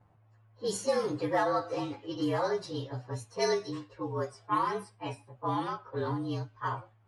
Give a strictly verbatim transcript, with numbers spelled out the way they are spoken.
He soon developed an ideology of hostility towards France as the former colonial power.